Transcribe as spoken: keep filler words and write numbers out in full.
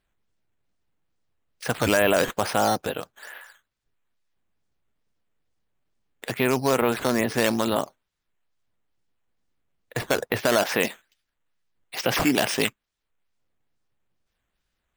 Esa fue la de la vez pasada, pero ¿a qué grupo de rock estadounidense démoslo? Esta, esta la sé. Esta sí la sé.